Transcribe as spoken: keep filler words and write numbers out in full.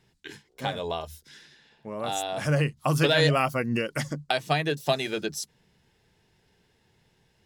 kind of yeah. laugh. Well, that's, uh, hey, I'll take any I, laugh I can get. I find it funny that it's